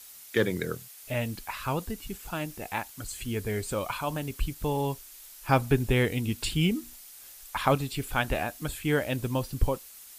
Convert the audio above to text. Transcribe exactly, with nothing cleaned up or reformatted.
getting there. And how did you find the atmosphere there? So how many people have been there in your team? How did you find the atmosphere? And the most important